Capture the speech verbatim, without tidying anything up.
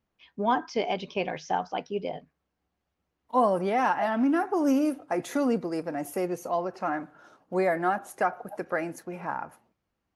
want to educate ourselves like you did. Oh, yeah. And I mean, I believe, I truly believe, and I say this all the time, we are not stuck with the brains we have.